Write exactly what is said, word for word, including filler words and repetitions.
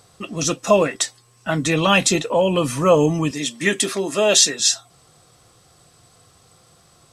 was a poet and delighted all of Rome with his beautiful verses.